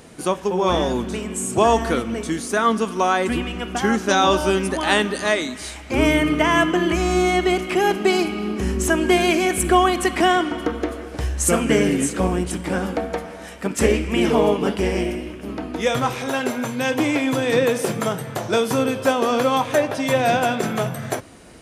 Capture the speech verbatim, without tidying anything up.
of the world, welcome to Sounds of Light two thousand eight. And I believe it could be, someday it's going to come, someday it's going to come, come take me home again. يا محلى النبي واسمه لو زرت ورحت يمه